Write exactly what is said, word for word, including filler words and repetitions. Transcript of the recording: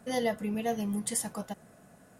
Se trata de la primera de muchas acotaciones.